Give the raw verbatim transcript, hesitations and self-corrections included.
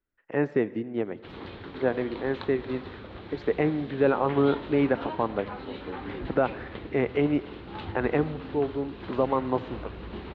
En sevdiğin yemek. Ya ne bileyim en sevdiğin işte en güzel anı neydi kafanda? Ya da e, en yani en mutlu olduğun zaman nasıldı?